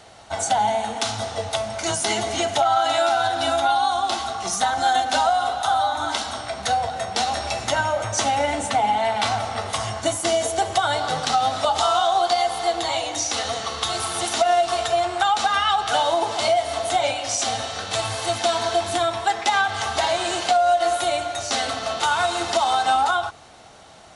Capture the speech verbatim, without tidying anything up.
Cause if you fall, you're on your own. Cause I'm gonna go on. No, no, no chance now. This is the final call for all destination. This is where you're in or out, no hesitation. This is not the time for doubt. Make your decision. Are you born or off?